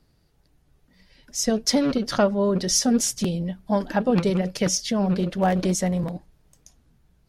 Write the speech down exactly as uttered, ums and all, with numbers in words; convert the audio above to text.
Certains des travaux de Sunstein ont abordé la question des droits des animaux.